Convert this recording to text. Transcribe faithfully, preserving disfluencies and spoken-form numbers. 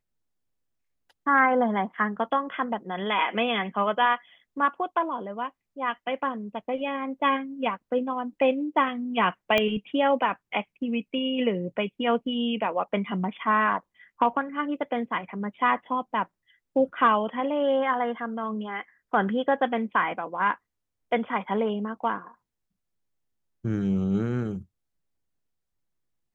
ใช่หลายๆครั้งก็ต้องทำแบบนั้นแหละไม่อย่างนั้นเขาก็จะมาพูดตลอดเลยว่าอยากไปปั่นจักรยานจังอยากไปนอนเต็นท์จังอยากไปเที่ยวแบบแอคทิวิตี้หรือไปเที่ยวที่แบบว่าเป็นธรรมชาติเขาค่อนข้างที่จะเป็นสายธรรมชาติชอบแบบภูเขาทะเลอะไรทำนองเนี้ยส่วนพี่ก็จะเป็นสายแบบว่าเป็นสายทะเลมากกว่า อืม